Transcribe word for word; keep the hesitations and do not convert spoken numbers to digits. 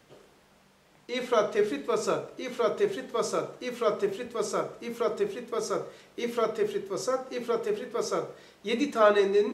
İfrat, tefrit, vasat, ifrat, tefrit, vasat, ifrat, tefrit, vasat, ifrat, tefrit, vasat, ifrat, tefrit, vasat, ifrat, tefrit, vasat. Yedi tanenin